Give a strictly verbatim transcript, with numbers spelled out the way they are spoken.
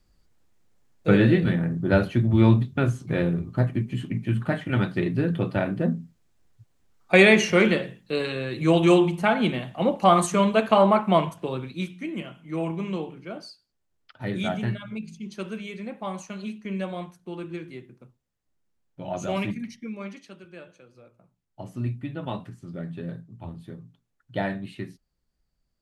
Öyle değil mi yani? Biraz çünkü bu yol bitmez. Ee, kaç üç yüz üç yüz kaç kilometreydi totalde? Hayır hayır şöyle e, yol yol biter yine ama pansiyonda kalmak mantıklı olabilir. İlk gün ya yorgun da olacağız. Hayır İyi zaten dinlenmek için çadır yerine pansiyon ilk günde mantıklı olabilir diye dedim. bu abi asıl Sonraki üç gün boyunca çadırda yatacağız zaten. asıl ilk günde mantıksız bence pansiyon. Gelmişiz.